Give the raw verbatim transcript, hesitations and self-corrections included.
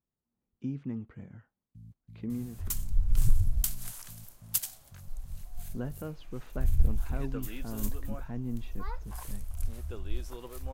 Evening prayer, community. Let us reflect on how we found companionship this day. Can you hit the leaves a little bit more?